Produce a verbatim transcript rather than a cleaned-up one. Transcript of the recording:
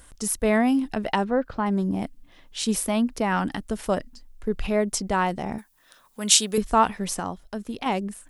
Despairing of ever climbing it, she sank down at the foot, prepared to die there, when she bethought herself of the eggs